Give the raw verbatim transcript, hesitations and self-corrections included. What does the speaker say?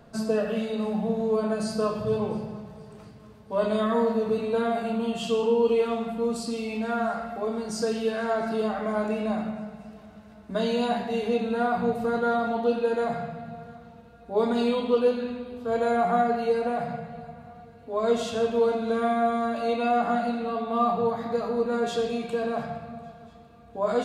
نستعينه ونستغفره ونعوذ بالله من شرور أنفسنا ومن سيئات أعمالنا من يهده الله فلا مضل له ومن يضلل فلا هادي له وأشهد أن لا إله إلا الله وحده لا شريك له وأشهد